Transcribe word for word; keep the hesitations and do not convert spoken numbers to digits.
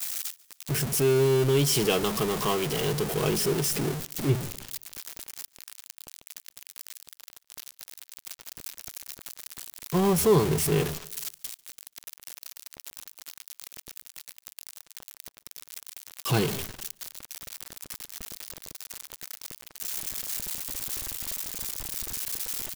普通の石じゃなかなかみたいなとこありそうですけど、うん。ああ、そうなんですね。はい。